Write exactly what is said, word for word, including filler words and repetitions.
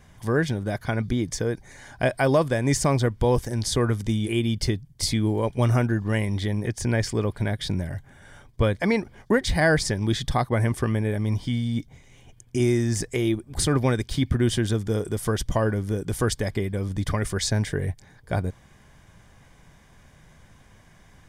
version of that kind of beat. So it, I, I love that. And these songs are both in sort of the eighty to one hundred range, and it's a nice little connection there. But, I mean, Rich Harrison, we should talk about him for a minute. I mean, he is a sort of one of the key producers of the, the first part of the, the first decade of the twenty-first century. God, that...